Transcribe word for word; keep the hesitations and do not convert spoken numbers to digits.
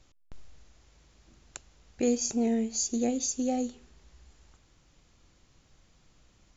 песня сияй сияй